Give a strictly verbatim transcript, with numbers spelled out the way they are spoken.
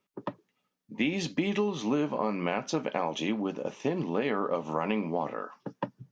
These beetles live on mats of algae with a thin layer of running water.